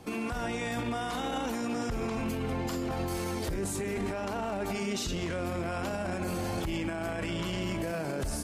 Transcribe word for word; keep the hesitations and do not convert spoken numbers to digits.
나의 마음은 되새가기 싫어하는 이날이 갔어.